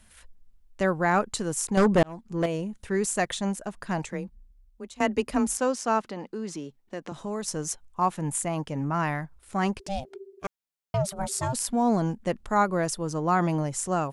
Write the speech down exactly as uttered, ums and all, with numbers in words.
Their route to the snow belt lay through sections of country which had become so soft and oozy that the horses often sank in mire, flank deep, and the roads were so swollen that progress was alarmingly slow.